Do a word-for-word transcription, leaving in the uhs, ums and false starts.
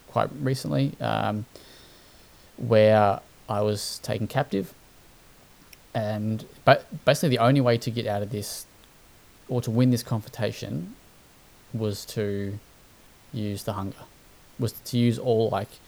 quite recently, um, where I was taken captive, and but basically the only way to get out of this or to win this confrontation was to use the hunger, was to use all like